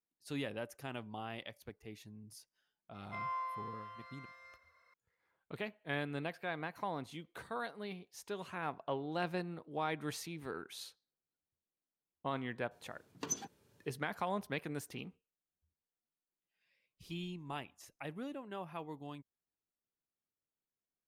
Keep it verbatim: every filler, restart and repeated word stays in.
so yeah, that's kind of my expectations uh, for Nick Needham. Okay, and the next guy, Matt Collins, you currently still have eleven wide receivers on your depth chart. Is Matt Collins making this team? He might. I really don't know how we're going